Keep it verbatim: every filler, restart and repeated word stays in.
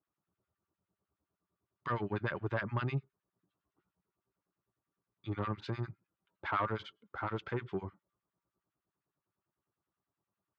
Bro, with that with that money, you know what I'm saying? Powder's powder's paid for.